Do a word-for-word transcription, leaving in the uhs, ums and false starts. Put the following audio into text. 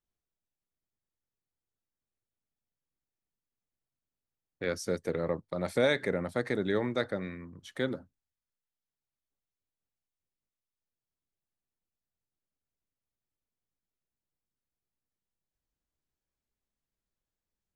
يا ساتر يا رب، انا فاكر انا فاكر اليوم ده كان مشكلة.